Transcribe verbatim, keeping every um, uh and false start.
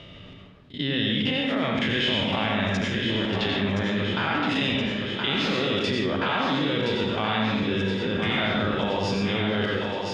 Yeah, you came from traditional finance because you worked at J P Morgan. How do you think, in Toyota too, how are you able to find the, the behind curve calls and know where